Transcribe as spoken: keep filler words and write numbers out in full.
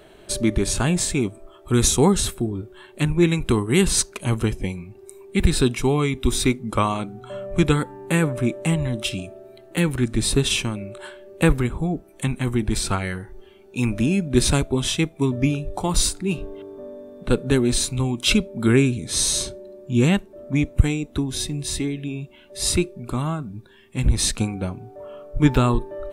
Be decisive, resourceful, and willing to risk everything. It is a joy to seek God with our every energy, every decision, every hope, and every desire. Indeed, discipleship will be costly, that there is no cheap grace. Yet, we pray to sincerely seek God and His kingdom without